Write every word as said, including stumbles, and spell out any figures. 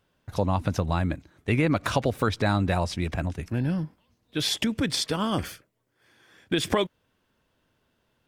An offensive lineman. They gave him a couple first down, Dallas via penalty. I know. Just stupid stuff. This program.